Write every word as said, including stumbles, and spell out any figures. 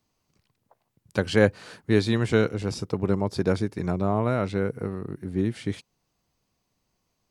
Takže věřím, že, že se to bude moci dařit i nadále a že vy všichni